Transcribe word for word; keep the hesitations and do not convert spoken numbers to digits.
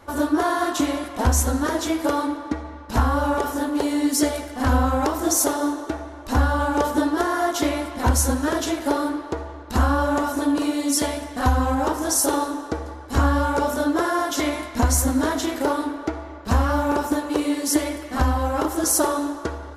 The magic, pass the magic on. Power of the music, power of the song. Power of the magic, pass the magic on. Power of the music, power of the song. Power of the magic, pass the magic on. Power of the music, power of the song.